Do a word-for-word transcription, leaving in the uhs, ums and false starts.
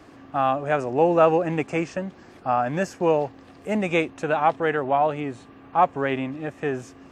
uh, has a low level indication, uh, and this will indicate to the operator while he's operating if his